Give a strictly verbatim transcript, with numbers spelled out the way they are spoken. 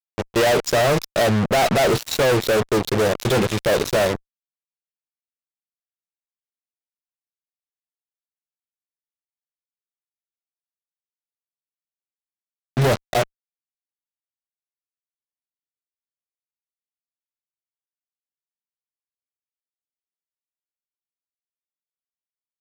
the outside, and that, that was so, so cool to watch. I don't know if you felt the same. Yeah, I,